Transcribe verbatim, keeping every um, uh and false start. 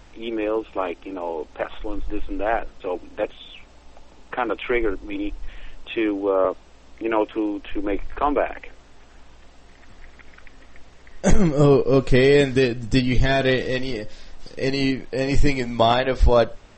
emails like, you know, pestilence, this and that. So that's kind of triggered me to, uh, you know, to, to make a comeback. Oh, okay. And did, did you have any any anything in mind of what